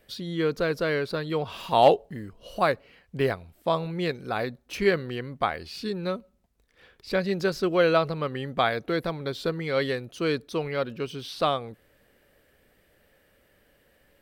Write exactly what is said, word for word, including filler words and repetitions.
是一而再再而三用好与坏两方面来劝勉百姓呢？相信这是为了让他们明白，对他们的生命而言，最重要的就是上